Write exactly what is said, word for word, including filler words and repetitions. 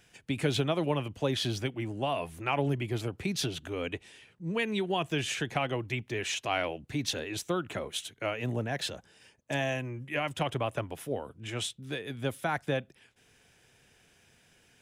because another one of the places that we love, not only because their pizza's good, when you want this Chicago deep dish style pizza, is Third Coast uh, in Lenexa. And I've talked about them before. Just the, the fact that